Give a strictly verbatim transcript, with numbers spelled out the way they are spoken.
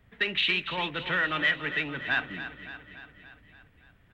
think she called the turn on everything that happened.